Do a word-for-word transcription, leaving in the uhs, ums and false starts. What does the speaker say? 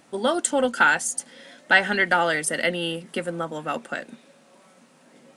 below total cost by one hundred dollars at any given level of output.